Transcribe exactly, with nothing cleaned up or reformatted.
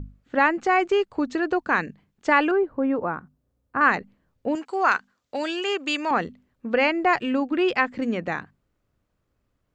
ᱯᱷᱨᱟᱱᱪᱟᱭᱡᱤ ᱠᱷᱩᱪᱨᱟᱹ ᱫᱚᱠᱟᱱ ᱪᱟᱹᱞᱩᱭ ᱦᱩᱭᱩᱜᱼᱟ ᱟᱨ ᱩᱱᱠᱩᱣᱟᱜ 'ᱚᱱᱞᱤ ᱵᱤᱢᱚᱞ' ᱵᱨᱮᱱᱰᱟᱜ ᱞᱩᱜᱽᱲᱤᱭ ᱟᱹᱠᱷᱨᱤᱧ ᱮᱫᱟ ᱾